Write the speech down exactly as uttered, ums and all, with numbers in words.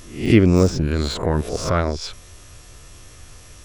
even listened in a scornful silence.